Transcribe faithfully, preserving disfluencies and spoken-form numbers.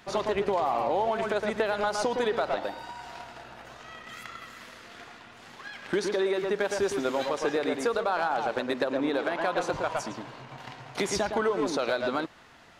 Son territoire. Oh, on lui fait littéralement sauter les patins. Puisque l'égalité persiste, nous devons procéder à des tirs de barrage afin de déterminer le vainqueur de cette partie. Christian Coulombe sera devant